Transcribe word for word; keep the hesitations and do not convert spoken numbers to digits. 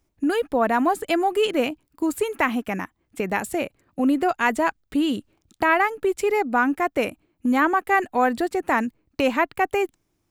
ᱱᱩᱭ ᱯᱚᱨᱟᱢᱚᱥ ᱮᱢᱚᱜᱤᱡ ᱨᱮ ᱠᱩᱥᱤᱧ ᱛᱟᱦᱮᱸ ᱠᱟᱱᱟ ᱪᱮᱫᱟᱜ ᱥᱮ ᱩᱱᱤ ᱫᱚ ᱟᱡᱟᱜ ᱯᱷᱤ ᱴᱟᱲᱟᱝ ᱯᱤᱪᱷᱤᱨᱮ ᱵᱟᱝ ᱠᱟᱛᱮ ᱧᱟᱢ ᱟᱠᱟᱱ ᱚᱨᱡᱚ ᱪᱮᱛᱟᱱ ᱴᱮᱦᱟᱸᱴ ᱠᱟᱛᱮᱭ